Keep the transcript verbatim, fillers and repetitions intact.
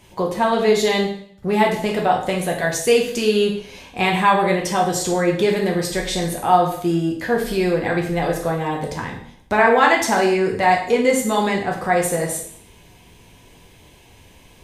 television. We had to think about things like our safety and how we're going to tell the story given the restrictions of the curfew and everything that was going on at the time. But I want to tell you that in this moment of crisis,